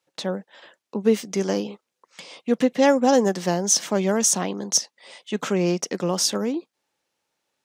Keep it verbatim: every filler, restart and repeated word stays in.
with delay. You prepare well in advance for your assignment. You create a glossary,